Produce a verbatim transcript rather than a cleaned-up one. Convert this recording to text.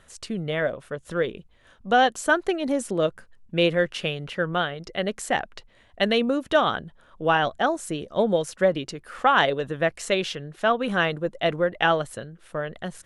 It's too narrow for three. But something in his look made her change her mind and accept, and they moved on, while Elsie, almost ready to cry with vexation, fell behind with Edward Allison for an escort.